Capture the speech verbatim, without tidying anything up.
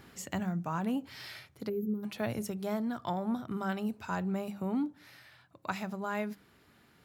and our body. Today's mantra is again Om Mani Padme Hum. I have a live